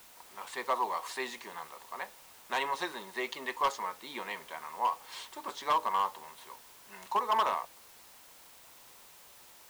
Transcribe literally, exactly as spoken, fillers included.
成果増が不正受給なんだとかね、何もせずに税金で食わしてもらっていいよねみたいなのはちょっと違うかなと思うんですよ。うん、これがまだ